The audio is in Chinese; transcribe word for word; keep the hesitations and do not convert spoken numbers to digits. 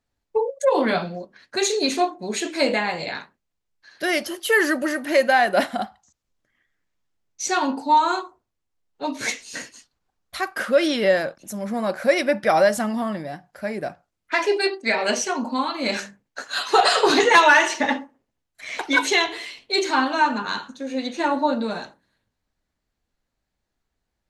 公众人物，可是你说不是佩戴的呀，对，它确实不是佩戴的，相框，哦不是，它可以怎么说呢？可以被裱在相框里面，可以的。还可以被裱在相框里，我我现在完全一片一团乱麻，就是一片混沌。